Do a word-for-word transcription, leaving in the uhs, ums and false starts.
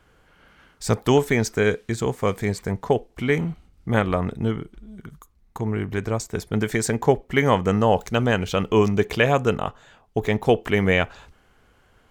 Så att då finns det, i så fall finns det en koppling mellan, nu kommer det bli drastiskt, men det finns en koppling av den nakna människan under kläderna och en koppling med